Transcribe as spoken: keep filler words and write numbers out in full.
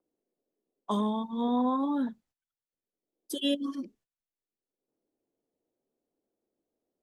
อ๋อจริง